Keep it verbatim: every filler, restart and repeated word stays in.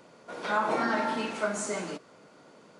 How can I keep from singing?